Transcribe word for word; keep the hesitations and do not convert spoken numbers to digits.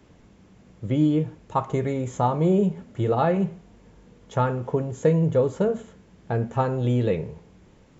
V Pakirisamy Pillai Chan Khun Sing Joseph and Tan Lee Leng